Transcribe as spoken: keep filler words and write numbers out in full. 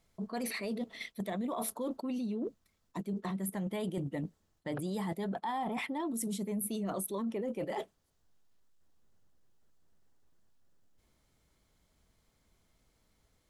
فكري في حاجة، فتعملوا أفكار كل يوم، هتبقى هتستمتعي جدا. فدي هتبقى رحلة بصي مش هتنسيها أصلا كده كده.